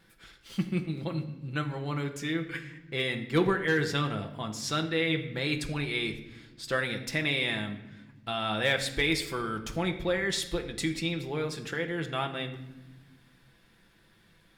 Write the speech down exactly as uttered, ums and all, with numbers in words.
one, number one oh two in Gilbert, Arizona on Sunday, May twenty-eighth, starting at ten a.m. Uh, they have space for twenty players split into two teams, loyalists and traders. Non-name